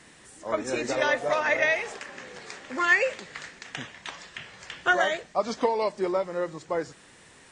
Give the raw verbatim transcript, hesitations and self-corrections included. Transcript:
from oh, yeah, T G I Fridays, right? All right. I'll just call off the eleven herbs and spices.